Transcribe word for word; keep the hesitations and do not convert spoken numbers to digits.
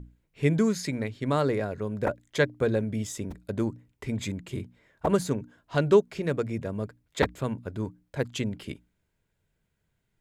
ꯍꯤꯟꯗꯨꯁꯤꯡꯅ ꯍꯤꯃꯥꯂꯌꯥꯔꯣꯝꯗ ꯆꯠꯄ ꯂꯝꯕꯤꯁꯤꯡ ꯑꯗꯨ ꯊꯤꯡꯖꯤꯟꯈꯤ ꯑꯃꯁꯨꯡ ꯍꯟꯗꯣꯛꯈꯤꯅꯕꯒꯤꯗꯃꯛ ꯆꯠꯐꯝ ꯑꯗꯨ ꯊꯠꯆꯤꯟꯈꯤ꯫